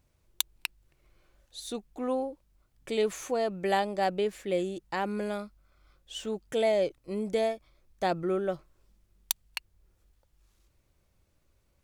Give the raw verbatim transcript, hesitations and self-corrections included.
Suklu klefue blanga be flei amlan sukle nde tableau lo.